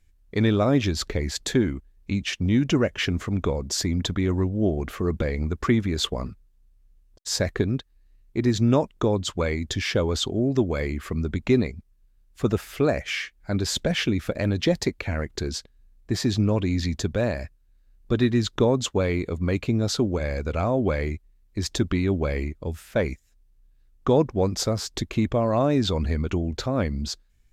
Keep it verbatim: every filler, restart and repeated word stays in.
In Elijah's case, too, each new direction from God seemed to be a reward for obeying the previous one. Second, it is not God's way to show us all the way from the beginning. For the flesh, and especially for energetic characters, this is not easy to bear. But it is God's way of making us aware that our way is to be a way of faith. God wants us to keep our eyes on Him at all times,